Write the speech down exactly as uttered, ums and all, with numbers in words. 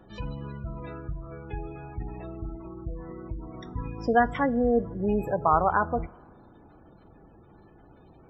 So that's how you would use a bottle applicator.